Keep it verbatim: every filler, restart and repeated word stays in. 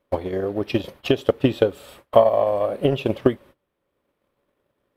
here, which is just a piece of uh, inch and three